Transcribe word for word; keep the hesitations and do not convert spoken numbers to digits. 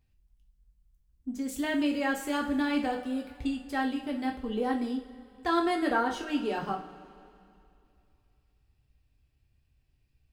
जिसलै मेरे आसेआ बनाए दा केक ठीक चाल्ली कन्नै फुल्लेआ नेईं तां में निराश होई गेआ हा।